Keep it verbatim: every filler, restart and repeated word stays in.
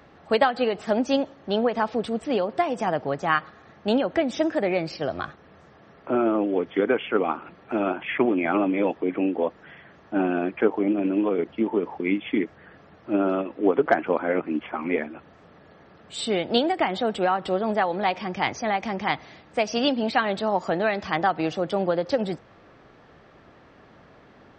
回到这个曾经您为他付出自由代价的国家，您有更深刻的认识了吗？嗯、呃，我觉得是吧。呃，十五年了没有回中国，嗯、呃，这回呢能够有机会回去，呃，我的感受还是很强烈的。是，您的感受主要着重在我们来看看，先来看看，在习近平上任之后，很多人谈到，比如说中国的政治